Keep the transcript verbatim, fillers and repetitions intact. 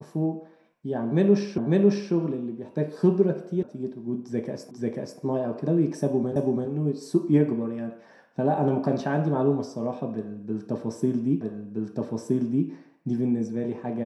يعملوا يعملوا الشغل اللي بيحتاج خبرة كتير نتيجة وجود ذكاء ذكاء اصطناعي او كده، ويكسبوا منه منه السوق يكبر يعني. فلا انا ما كانش عندي معلومة الصراحة بالتفاصيل دي بالتفاصيل دي دي بالنسبة لي حاجة